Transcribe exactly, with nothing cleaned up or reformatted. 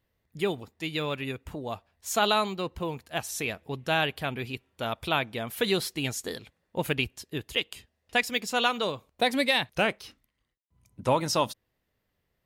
Jo, det gör du ju på zalando punkt se och där kan du hitta plaggen för just din stil och för ditt uttryck. Tack så mycket Zalando! Tack så mycket! Tack! Dagens avsnitt